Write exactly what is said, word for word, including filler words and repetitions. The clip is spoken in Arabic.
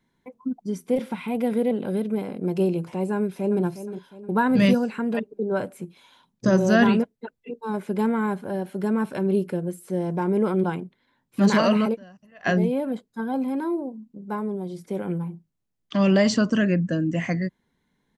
ماجستير في حاجة غير ال- غير م- مجالي. كنت عايزة أعمل في علم نفس، وبعمل فيه أهو ماشي. الحمد لله دلوقتي. تهزري. وبعمله في جامعة في جامعة في أمريكا، بس بعمله أونلاين. ما فأنا شاء قاعدة الله، حاليا ده حلو في قوي. الكلية بشتغل هنا وبعمل ماجستير أونلاين. والله شاطرة جدا، دي حاجة